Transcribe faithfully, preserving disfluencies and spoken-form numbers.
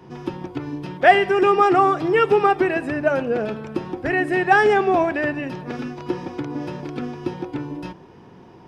Beidulu mano nyuguma presidente presidente modede